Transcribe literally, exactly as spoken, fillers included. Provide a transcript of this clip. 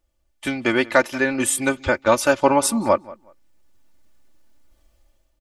Bütün bebek katillerinin üstünde Galatasaray forması mı var?